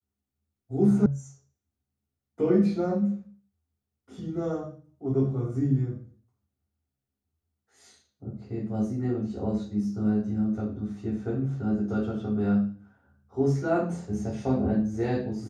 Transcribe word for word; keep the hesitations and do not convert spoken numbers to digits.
Russland, Deutschland, China oder Brasilien? Okay, Brasilien würde ich ausschließen, weil die haben, glaube ich, nur vier, fünf. Da hat ja Deutschland schon mehr. Russland ist ja schon ein sehr großes